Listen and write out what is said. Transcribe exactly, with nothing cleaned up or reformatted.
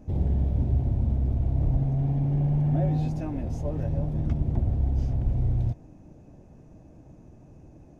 Maybe he's just telling me to slow the hell down.